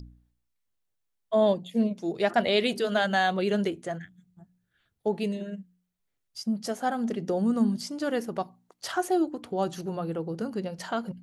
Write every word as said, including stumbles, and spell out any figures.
어, 중부. 약간 애리조나나 뭐 이런 데 있잖아. 거기는 진짜 사람들이 너무너무 친절해서 막 차 세우고 도와주고 막 이러거든. 그냥 차 그냥